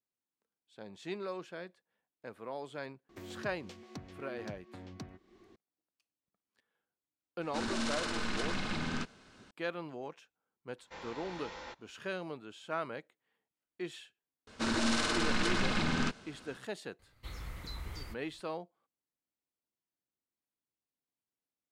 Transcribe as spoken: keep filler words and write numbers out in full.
zijn zinloosheid en vooral zijn schijnvrijheid. Een ander Bijbels woord, een kernwoord met de ronde beschermende samek, is in het midden is de gesed. Meestal